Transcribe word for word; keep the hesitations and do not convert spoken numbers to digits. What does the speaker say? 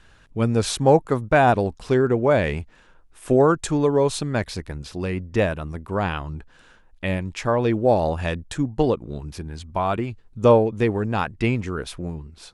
When the smoke of battle cleared away, four Tularosa Mexicans lay dead on the ground, and Charlie Wall had two bullet wounds in his body, though they were not dangerous wounds.